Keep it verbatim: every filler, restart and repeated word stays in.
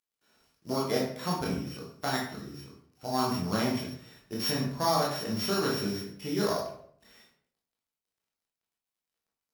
Look at companies or factories or farms and ranches that send products and services to Europe.